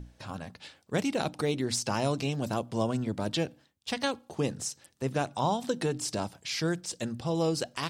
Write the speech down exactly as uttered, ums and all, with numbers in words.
Iconic. Ready to upgrade your style game without blowing your budget? Check out Quince. They've got all the good stuff, shirts and polos,